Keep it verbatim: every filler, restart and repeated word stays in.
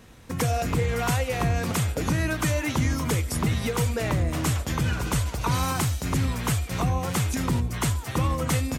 Here I am, a little bit of you makes me your man. I do all do falling